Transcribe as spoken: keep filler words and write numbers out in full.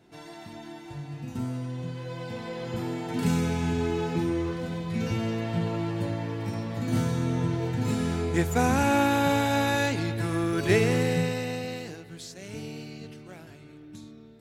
If I could ever say it right,